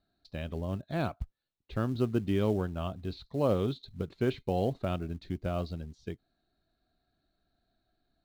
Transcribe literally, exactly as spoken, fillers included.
standalone app. Terms of the deal were not disclosed, but Fishbowl, founded in two thousand six,